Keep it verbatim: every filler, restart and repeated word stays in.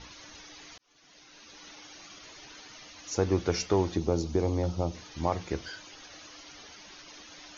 салют а что у тебя сбермегамаркет